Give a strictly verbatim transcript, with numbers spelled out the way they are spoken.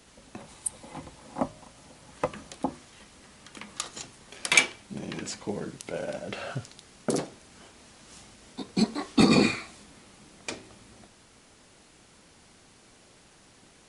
Man, this cord is bad.